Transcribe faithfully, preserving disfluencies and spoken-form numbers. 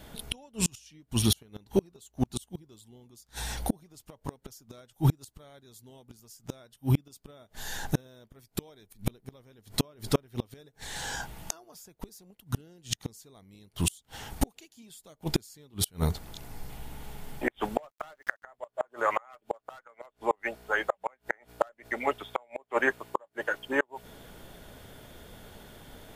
todos os tipos, Luiz Fernando, corridas curtas, corridas longas, corridas para a própria cidade, corridas para áreas nobres da cidade, corridas para uh, para Vitória, Vila Velha Vitória, Vitória Vila Velha. Há uma sequência muito grande de cancelamentos. Por que que isso está acontecendo, Luiz Fernando? Isso, boa tarde, Cacá, boa tarde, Leonardo, boa tarde aos nossos ouvintes aí da Band, que a gente sabe que muitos são motoristas por aplicativo.